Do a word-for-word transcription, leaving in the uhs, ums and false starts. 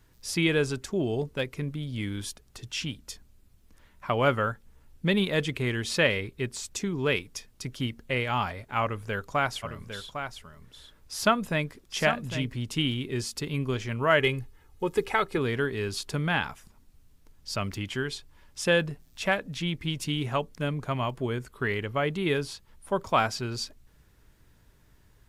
see it as a tool that can be used to cheat. However, many educators say it's too late to keep A I out of their classrooms. Out of their classrooms. Some think ChatGPT is to English and writing what the calculator is to math. Some teachers said ChatGPT helped them come up with creative ideas for classes.